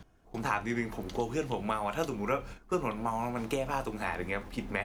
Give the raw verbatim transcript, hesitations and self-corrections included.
ผมถามจริงๆผมกลัวเพื่อนผมเมาอะถ้าสมมติว่าเพื่อนผมเมาแล้วมันแก้ผ้าตรงหายอย่างเงี้ยผิดไหม